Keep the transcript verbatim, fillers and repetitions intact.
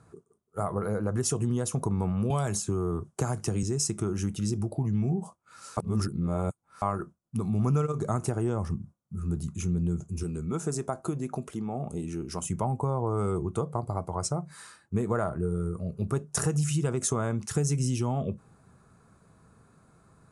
alors, la blessure d'humiliation, comme moi, elle se caractérisait, c'est que j'ai utilisé beaucoup l'humour. Je, ma, dans mon monologue intérieur, je, je, me dis, je, me ne, je ne me faisais pas que des compliments, et je, j'en suis pas encore euh, au top hein, par rapport à ça. Mais voilà, le, on, on peut être très difficile avec soi-même, très exigeant. On